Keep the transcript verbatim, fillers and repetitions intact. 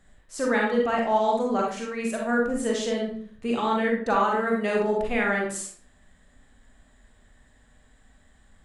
Surrounded by all the luxuries of her position, the honored daughter of noble parents,